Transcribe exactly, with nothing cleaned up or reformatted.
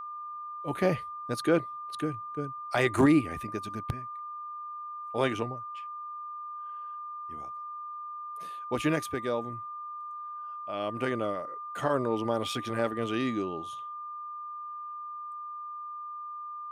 Okay, that's good. That's good. Good. I agree. I think that's a good pick. Well, thank you so much. You're welcome. What's your next pick, Elvin? Uh, I'm taking the Cardinals minus six and a half against the Eagles.